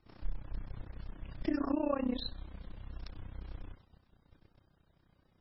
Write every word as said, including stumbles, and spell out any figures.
Ты гонишь.